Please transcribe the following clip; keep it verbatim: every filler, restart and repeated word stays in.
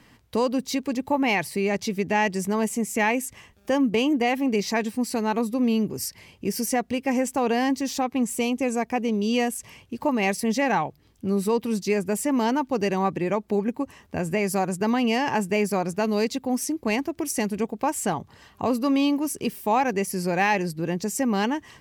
Todo tipo de comércio e atividades não essenciais também devem deixar de funcionar aos domingos. Isso se aplica a restaurantes, shopping centers, academias e comércio em geral. Nos outros dias da semana, poderão abrir ao público das dez horas da manhã às dez horas da noite com cinquenta por cento de ocupação. Aos domingos e fora desses horários, durante a semana,